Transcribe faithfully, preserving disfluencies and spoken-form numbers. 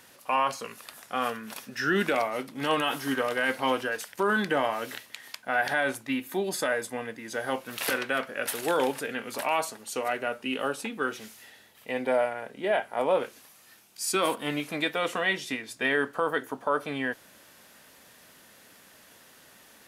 Awesome. Um, Drew Dog, no, not Drew Dog, I apologize. Fern Dog uh, has the full-size one of these. I helped him set it up at the Worlds, and it was awesome. So I got the R C version. And, uh, yeah, I love it. So, and you can get those from H Ts. They're perfect for parking your